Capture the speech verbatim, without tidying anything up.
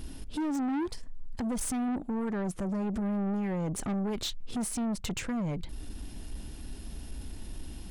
He is not of the same order as the laboring Nereids on which he seems to tread.